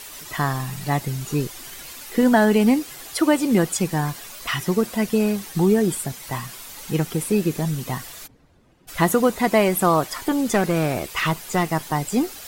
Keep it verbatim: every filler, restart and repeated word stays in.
다라든지 그 마을에는 초가집 몇 채가 다소곳하게 모여 있었다. 이렇게 쓰이기도 합니다. 다소곳하다에서 첫 음절에 다자가 빠진